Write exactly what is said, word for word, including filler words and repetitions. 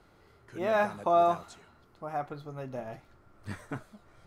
Couldn't yeah, have done it well, without you. That's what happens when they die.